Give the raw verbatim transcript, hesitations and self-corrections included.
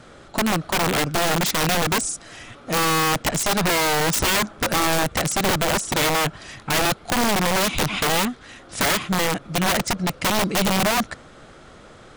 كل الكرة الأرضية مش علينا بس. آه تأثيرها صعب، آه تأثيرها بيأثر على على كل نواحي الحياة. فاحنا دلوقتي بنتكلم ايه اللي ممكن